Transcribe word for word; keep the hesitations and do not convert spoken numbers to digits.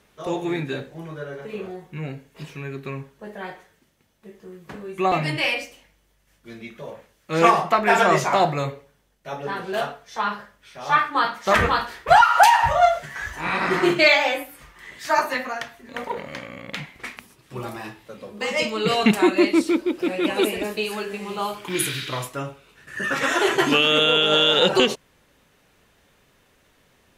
Două cuvinte. Unul de legătură. Primul. Nu, niciun legătură. Pătrat. Plan. Te gândești. Gânditor. Tablă, tablă. Tablă, șah. Șahmat, șahmat. Yes! Șase, frate. Pula mea. Ultimul loc, Alex. Trebuie să fii ultimul loc. Cum e să fii proastă?